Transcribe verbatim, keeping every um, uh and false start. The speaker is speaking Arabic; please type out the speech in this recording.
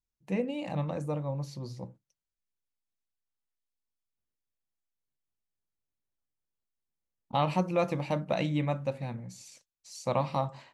تاني انا ناقص درجة ونص بالظبط. انا لحد دلوقتي بحب اي مادة فيها ماس الصراحة.